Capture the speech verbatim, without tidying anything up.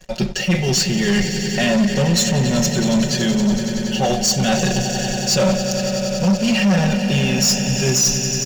the tables here, and those formulas belong to Holt's method. So what we have is this